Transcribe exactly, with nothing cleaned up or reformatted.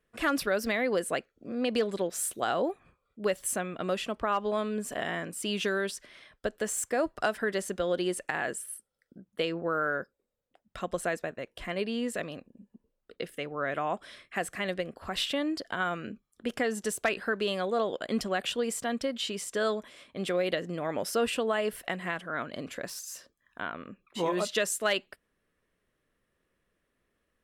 Countess Rosemary was like maybe a little slow with some emotional problems and seizures, but the scope of her disabilities as they were publicized by the Kennedys, I mean, if they were at all, has kind of been questioned. Um, because despite her being a little intellectually stunted, she still enjoyed a normal social life and had her own interests. Um, she well, was uh- just like